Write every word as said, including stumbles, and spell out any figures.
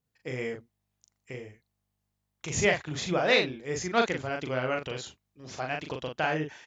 eh, eh, que sea exclusiva de él. Es decir, no es que el fanático de Alberto es un fanático total